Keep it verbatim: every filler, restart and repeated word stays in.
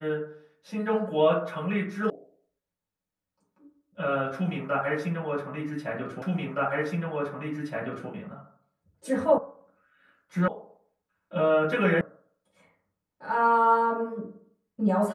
是新中国成立之后，呃，出名的，还是新中国成立之前就出出名的，还是新中国成立之前就出名的？之后。之后，呃，这个人，啊、呃，苗。